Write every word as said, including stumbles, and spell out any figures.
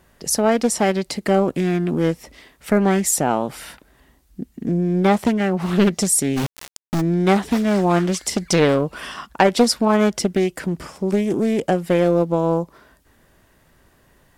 So I decided to go in with, for myself, nothing I wanted to see, nothing I wanted to do. I just wanted to be completely available